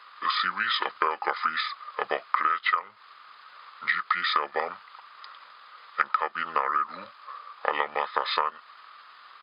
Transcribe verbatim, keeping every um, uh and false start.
a series of biographies about Claire Chiang, G P Selvam, and Kabir Narehru Alamathasan